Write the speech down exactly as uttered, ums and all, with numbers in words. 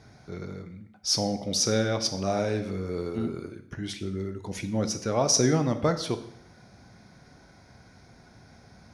euh, sans concert, sans live, euh, mmh. plus le, le, le confinement, et cetera. Ça a eu un impact sur